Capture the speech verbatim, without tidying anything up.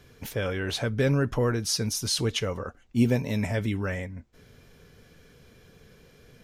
failures have been reported since the switchover, even in heavy rain.